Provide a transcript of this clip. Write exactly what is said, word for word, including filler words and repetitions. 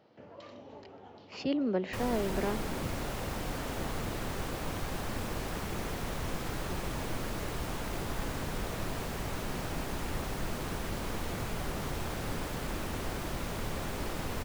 фильм большая игра